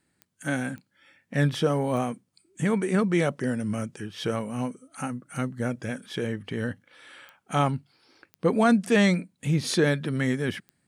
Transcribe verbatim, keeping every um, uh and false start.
Uh, and so uh, he'll be he'll be up here in a month or so. I'll, I've, I've got that saved here. Um, but one thing he said to me, this